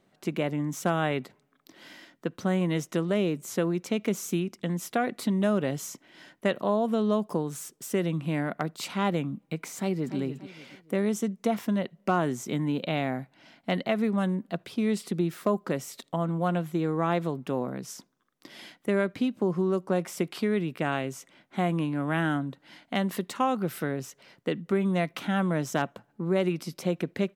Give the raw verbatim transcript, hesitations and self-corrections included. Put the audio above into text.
to get inside. The plane is delayed, so we take a seat and start to notice that all the locals sitting here are chatting excitedly. There is a definite buzz in the air, and everyone appears to be focused on one of the arrival doors. There are people who look like security guys hanging around, and photographers that bring their cameras up ready to take a picture